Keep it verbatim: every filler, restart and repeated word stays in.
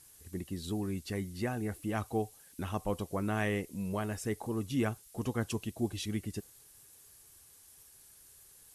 kipindi kizuri cha Ijali Afya Yako, na hapa utakuwa naye mwana saikolojia kutoka Chuo Kikuu Kishiriki cha